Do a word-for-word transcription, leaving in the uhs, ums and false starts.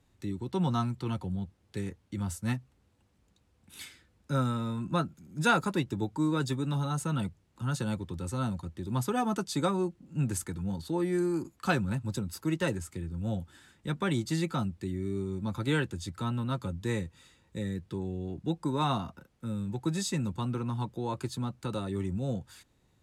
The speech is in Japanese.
っていうこともなんとなく思っていますね。うーんまあじゃあかといって僕は自分の話さない話じゃないことを出さないのかっていうと、まあそれはまた違うんですけども、そういう回もねもちろん作りたいですけれども、やっぱりいちじかんっていう、まあ、限られた時間の中でえーと僕は、うん、僕自身のパンドラの箱を開けちまっただよりも